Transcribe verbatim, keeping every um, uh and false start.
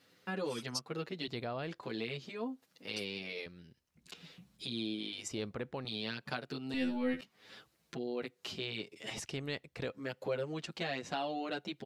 Claro, yo me acuerdo que yo llegaba del colegio em, y siempre ponía Cartoon Network porque es que me, creo, me acuerdo mucho que a esa hora, tipo